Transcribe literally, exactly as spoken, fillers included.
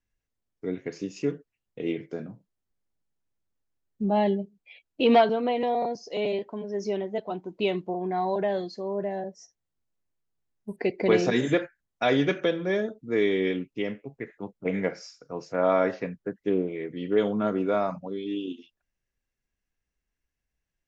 el ejercicio e irte, ¿no? Vale. Y más o menos, eh, como sesiones de cuánto tiempo, una hora, dos horas, ¿o qué Pues ahí, crees? de- ahí depende del tiempo que tú tengas. O sea, hay gente que vive una vida muy